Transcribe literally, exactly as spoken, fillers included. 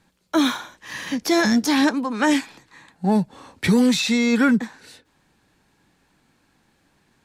어, 자, 자, 한 번만. 어, 병실은